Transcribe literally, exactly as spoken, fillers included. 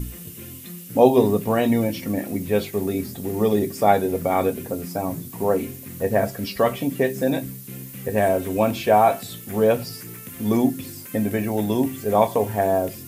Mogul is a brand new instrument we just released. We're really excited about it because it sounds great. It has construction kits in it. It has one-shots, riffs, loops, individual loops. It also has